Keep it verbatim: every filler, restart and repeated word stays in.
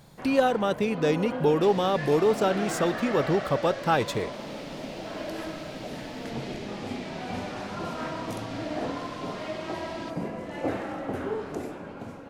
ટીઆરમાંથી દૈનિક બોડોમાં બોડોસાની સૌથી વધુ ખપત થાય છે.